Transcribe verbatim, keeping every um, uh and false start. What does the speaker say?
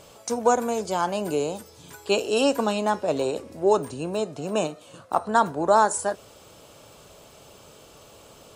अक्टूबर में जानेंगे कि एक महीना पहले वो धीमे धीमे अपना बुरा असर